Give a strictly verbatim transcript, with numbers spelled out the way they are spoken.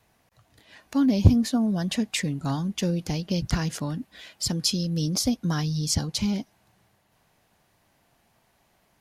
幫你輕鬆搵出全港最抵嘅貸款，甚至免息買二手車